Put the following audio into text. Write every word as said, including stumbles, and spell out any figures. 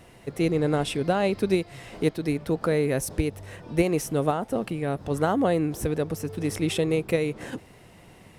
Tedni na naši oddaji. Tudi, je tudi tukaj spet Denis Novato, ki ga poznamo in seveda boste tudi slišali nekaj